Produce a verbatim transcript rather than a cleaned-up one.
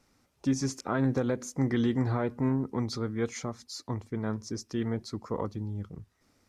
Dies ist eine der letzten Gelegenheiten, unsere Wirtschafts- und Finanzsysteme zu koordinieren.